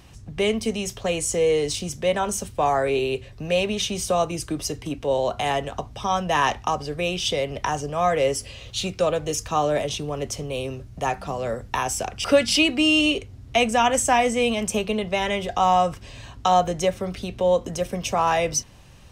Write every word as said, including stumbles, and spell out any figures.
been to these places, she's been on safari, maybe she saw these groups of people, and upon that observation as an artist, she thought of this color and she wanted to name that color as such. Could she be exoticizing and taking advantage of uh, the different people, the different tribes?